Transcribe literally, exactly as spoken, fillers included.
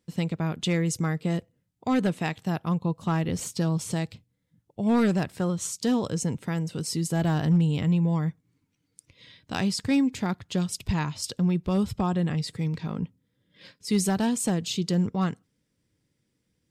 Think about Jerry's Market, or the fact that Uncle Clyde is still sick, or that Phyllis still isn't friends with Suzetta and me anymore. The ice cream truck just passed, and we both bought an ice cream cone. Suzetta said she didn't want